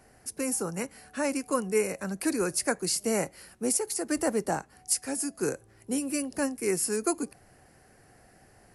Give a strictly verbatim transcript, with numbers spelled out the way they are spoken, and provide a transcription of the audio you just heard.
スペースをね、入り込んで、あの、距離を近くして、めちゃくちゃベタベタ近づく人間関係すごく